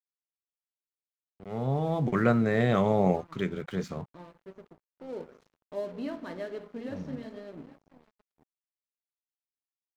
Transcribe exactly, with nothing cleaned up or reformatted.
어, 몰랐네. 어, 그래, 그래, 그래서. 어, 그래서 볶고 어, 미역 만약에 음. 불렸으면은